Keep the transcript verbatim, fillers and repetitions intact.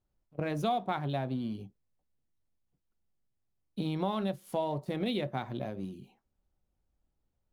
رضا پهلوی، ایمان فاطمه پهلوی.